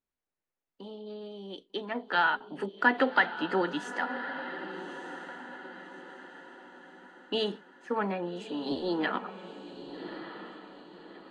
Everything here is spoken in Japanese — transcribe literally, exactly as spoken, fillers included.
えー、え、なんか、物価とかってどうでした？え、そうなんですね。いいな。